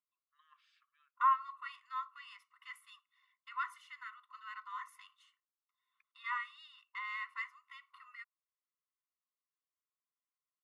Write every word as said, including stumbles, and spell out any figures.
Ah, não conheço, não conheço, porque assim, eu assisti Naruto quando eu era adolescente. E aí, é, faz um tempo que o meu